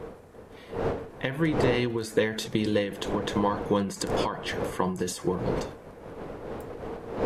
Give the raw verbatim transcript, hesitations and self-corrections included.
Every day was there to be lived were to mark one's departure from this world.